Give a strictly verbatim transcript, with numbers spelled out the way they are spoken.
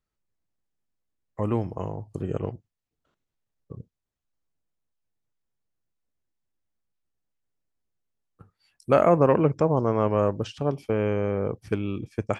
علوم، اه خريج علوم. لا اقدر اقول لك طبعا، انا ب- بشتغل في في ال... في